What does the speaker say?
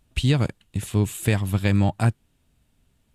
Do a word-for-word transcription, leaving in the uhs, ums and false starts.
Pire, il faut faire vraiment attention.